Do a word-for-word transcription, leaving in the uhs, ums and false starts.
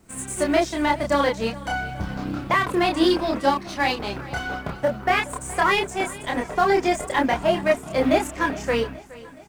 Submission methodology. That's medieval dog training. The best scientists and ethologists and behaviorists in this country